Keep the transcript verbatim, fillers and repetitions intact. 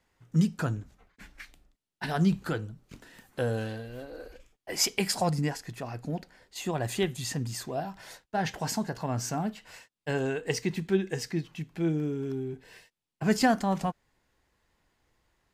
Nikon. Alors Nikon, euh, c'est extraordinaire ce que tu racontes sur la fièvre du samedi soir, page trois cent quatre-vingt-cinq. Euh, est-ce que tu peux, est-ce que tu peux... Ah bah tiens, attends, attends.